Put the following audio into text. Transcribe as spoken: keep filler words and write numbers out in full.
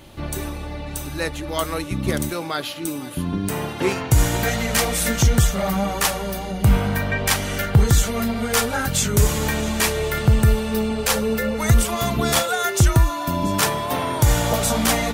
To let you all know you can't fill my shoes. Beat. Many roads to choose from. Which one will I choose? Which one will I choose?